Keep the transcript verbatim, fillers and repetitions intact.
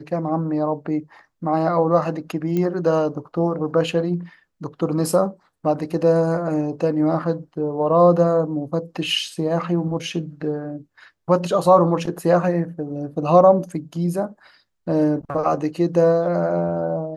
كام عمي يا ربي. معايا أول واحد الكبير ده دكتور بشري، دكتور نساء. بعد كده آه، تاني واحد وراه ده مفتش سياحي ومرشد، آه، مفتش آثار ومرشد سياحي في في الهرم في الجيزة. آه، بعد كده